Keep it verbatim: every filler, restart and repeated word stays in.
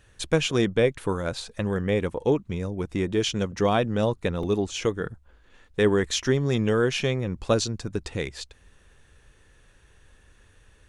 specially baked for us, and were made of oatmeal with the addition of dried milk and a little sugar. They were extremely nourishing and pleasant to the taste.